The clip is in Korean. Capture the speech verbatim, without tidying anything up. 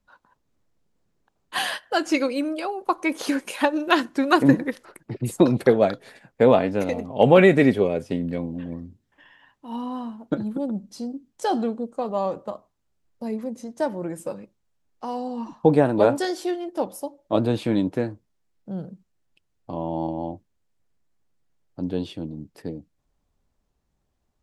나 지금 임영웅밖에 기억이 안 나. 임, 누나들. 임영웅 배우, 아니, 배우 아니잖아. 어머니들이 좋아하지, 임영웅은. 아, 이분 진짜 누굴까? 나, 나, 나 이분 진짜 모르겠어. 아, 포기하는 거야? 완전 쉬운 힌트 없어? 완전 쉬운 힌트? 응. 어, 완전 쉬운 힌트.